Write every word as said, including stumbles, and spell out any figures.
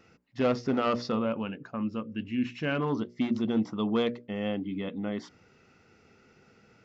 just enough so that when it comes up the juice channels, it feeds it into the wick and you get nice